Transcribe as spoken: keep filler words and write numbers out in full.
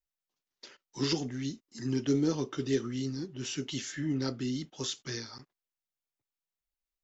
Aujourd'hui, il ne demeure que des ruines de ce qui fut une abbaye prospère.